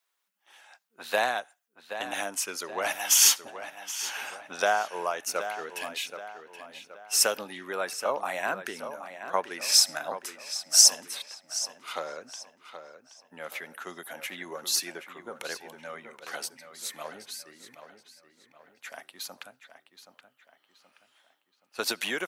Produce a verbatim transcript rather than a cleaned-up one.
That, that enhances awareness. That, awareness. that lights that up your attention. Up your attention. Suddenly you realize, oh, I am being known. Probably smelled, sensed, heard. You know, if you're in cougar country, you won't see the cougar, but it will know you're present, smell you, see you, track you sometime, track you sometime, track you sometime. So it's a beautiful